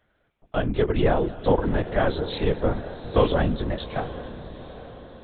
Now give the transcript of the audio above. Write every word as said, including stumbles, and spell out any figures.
En Gabriel torna a casa seva dos anys més tard.